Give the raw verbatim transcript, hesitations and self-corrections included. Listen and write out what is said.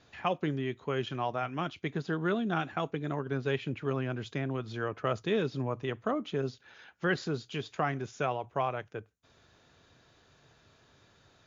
helping the equation all that much, because they're really not helping an organization to really understand what Zero Trust is and what the approach is, versus just trying to sell a product that